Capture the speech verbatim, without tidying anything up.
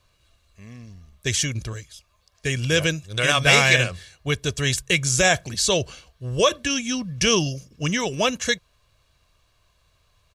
Mm. They shooting threes. They living and they're and not making them with the threes. Exactly. So what do you do when you're a one-trick